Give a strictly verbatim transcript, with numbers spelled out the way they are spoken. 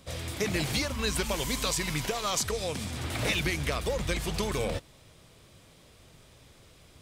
En el viernes de palomitas ilimitadas con El Vengador del Futuro.